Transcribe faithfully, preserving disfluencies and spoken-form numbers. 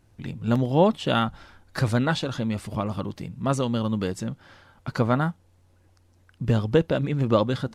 למרות שהכוונה שלכם היא הפוכה לחלוטין. מה זה אומר לנו בעצם? הכוונה, בהרבה פעמים ובהרבה